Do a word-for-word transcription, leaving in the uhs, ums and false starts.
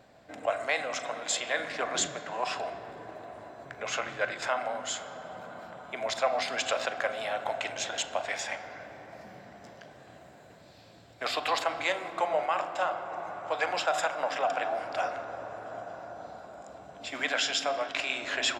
o al menos con el silencio respetuoso, nos solidarizamos y mostramos nuestra cercanía con quienes les padecen. Nosotros también, como Marta, podemos hacernos la pregunta: si hubieras estado aquí, Jesús,